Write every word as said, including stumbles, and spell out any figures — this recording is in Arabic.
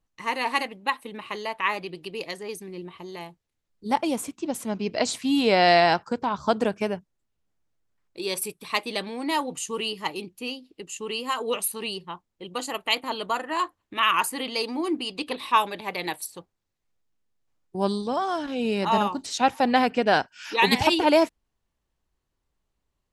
هذا هذا بتباع في المحلات عادي، بتجيبيه ازايز من المحلات. لا يا ستي، بس ما بيبقاش فيه آه، قطعة خضرة كده. يا ستي هاتي ليمونه وابشريها، انتي ابشريها واعصريها، البشره بتاعتها اللي بره مع عصير الليمون بيديك الحامض هذا نفسه. والله ده انا ما اه كنتش عارفة انها كده. يعني وبيتحط اي. عليها